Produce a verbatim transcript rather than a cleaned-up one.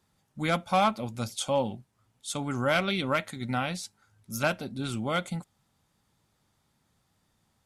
We are part of that soul, so we rarely recognize that it is working.